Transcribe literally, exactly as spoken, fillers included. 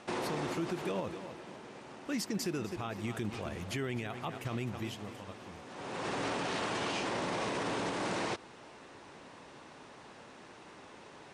on the truth of God. Please consider the part you can play during our upcoming Vision-a-thon.